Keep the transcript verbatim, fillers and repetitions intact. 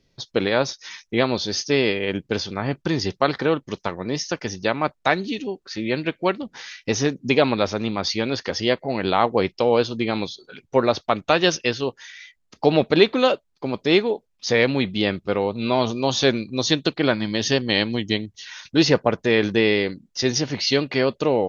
las peleas, digamos, este, el personaje principal, creo, el protagonista que se llama Tanjiro, si bien recuerdo, ese, digamos, las animaciones que hacía con el agua y todo eso, digamos, por las pantallas, eso como película, como te digo, se ve muy bien, pero no, no sé, no siento que el anime se me ve muy bien. Luis, y aparte del de ciencia ficción, ¿qué otro,